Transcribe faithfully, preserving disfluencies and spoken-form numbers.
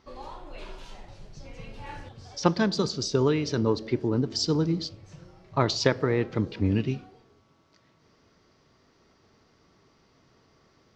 Sometimes those facilities and those people in the facilities are separated from community.